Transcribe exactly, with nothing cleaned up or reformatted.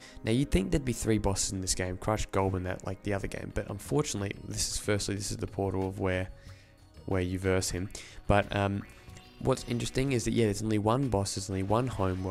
Now you'd think there'd be three bosses in this game, Crush, Golbanet, like the other game, but unfortunately, this is firstly this is the portal of where where you verse him. But um, what's interesting is that yeah, there's only one boss, there's only one home world.